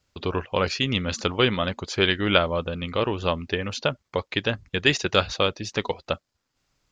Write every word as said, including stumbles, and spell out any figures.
Turul oleks inimestel võimalikult selge ülevaade ning arusaam teenuste, pakkide ja teiste tähtsaadiste kohta.